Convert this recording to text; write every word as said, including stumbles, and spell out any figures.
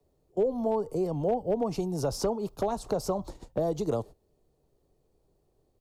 homo, homo, homogeneização e classificação é, de grãos.